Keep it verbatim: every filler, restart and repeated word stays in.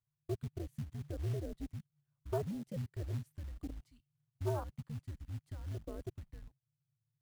ఒక ప్రసిద్ధ తమిళ రాజుది వర్ణించని కథల స్థలం గురించి ఆ ఆర్టికల్ చదివి చాలా బాధపడ్డాను.